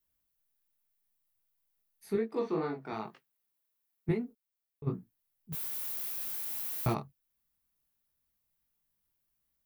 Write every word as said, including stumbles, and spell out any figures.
それこそなんか、メントが